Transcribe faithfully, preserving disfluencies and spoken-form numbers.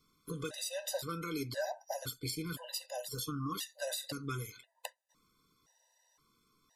competicions es van realitzar a les piscines municipals de Son Moix de la Ciutat Balear.